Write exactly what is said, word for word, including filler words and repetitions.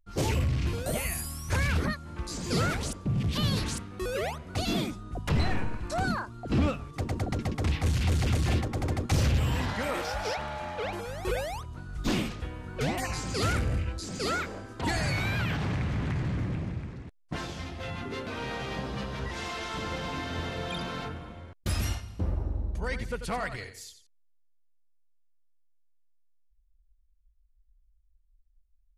Break the targets!